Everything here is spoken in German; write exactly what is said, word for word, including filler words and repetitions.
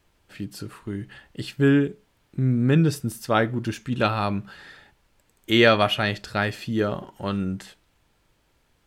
viel zu früh. Ich will mindestens zwei gute Spieler haben, eher wahrscheinlich drei, vier und